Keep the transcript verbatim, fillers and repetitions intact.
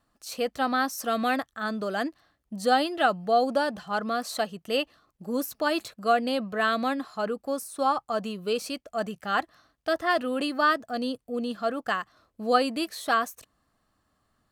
क्षेत्रमा श्रमण आन्दोलन, जैन र बौद्ध धर्मसहितले घुसपैठ गर्ने ब्राह्मणहरूको स्व अधिवेशित अधिकार तथा रूढिवाद अनि उनीहरूका वैदिक शास्त्र